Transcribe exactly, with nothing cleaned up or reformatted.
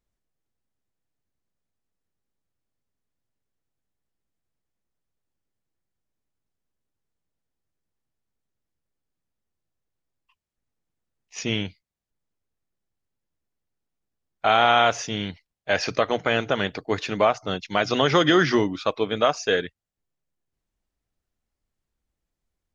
Sim. Ah, sim. Essa eu tô acompanhando também, tô curtindo bastante. Mas eu não joguei o jogo, só tô vendo a série.